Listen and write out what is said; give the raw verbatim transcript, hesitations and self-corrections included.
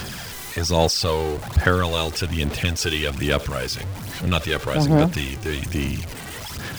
is also parallel to the intensity of the uprising. Well, not the uprising, mm-hmm. but the, the, the